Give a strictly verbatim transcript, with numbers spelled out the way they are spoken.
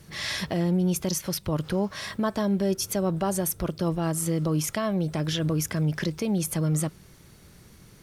Ministerstwo Sportu. Ma tam być cała baza sportowa z boiskami, także boiskami krytymi, z całym zapasem